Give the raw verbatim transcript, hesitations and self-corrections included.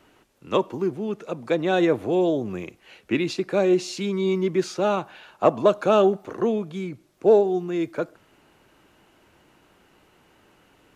Но плывут, обгоняя волны, пересекая синие небеса, облака упругие, полные, как